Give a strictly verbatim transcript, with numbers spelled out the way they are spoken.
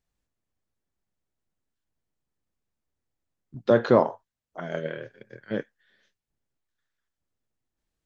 D'accord. Euh, ouais.